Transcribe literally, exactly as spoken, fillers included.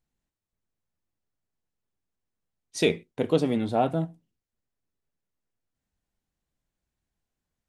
Sì, per cosa viene usata?